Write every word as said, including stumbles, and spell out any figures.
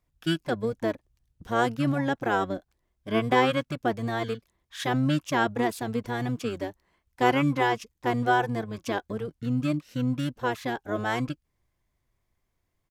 കി കബൂത്തർ, ഭാഗ്യമുള്ള പ്രാവ് രണ്ടായിരത്തിപതിനാലിൽ ഷമ്മി ചാബ്ര സംവിധാനം ചെയ്ത് കരൺ രാജ് കൻവാർ നിർമ്മിച്ച ഒരു ഇന്ത്യൻ ഹിന്ദി ഭാഷാ റൊമാന്റിക്